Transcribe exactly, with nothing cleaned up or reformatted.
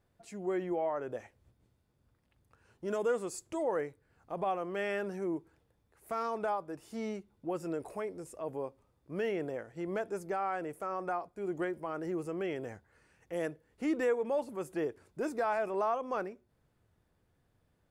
you where you are today. You know, there's a story about a man who found out that he was an acquaintance of a millionaire. He met this guy and he found out through the grapevine that he was a millionaire. And he did what most of us did. This guy has a lot of money.